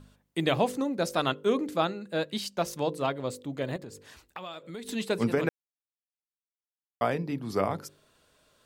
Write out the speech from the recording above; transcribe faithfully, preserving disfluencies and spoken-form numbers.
In der Hoffnung, dass dann, dann irgendwann äh, ich das Wort sage, was du gerne hättest. Aber möchtest du nicht, dass ich... Und wenn rein, den du sagst?